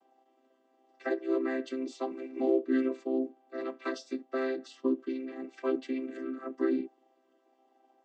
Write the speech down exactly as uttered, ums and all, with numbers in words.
Can you imagine something more beautiful than a plastic bag swooping and floating in a breeze?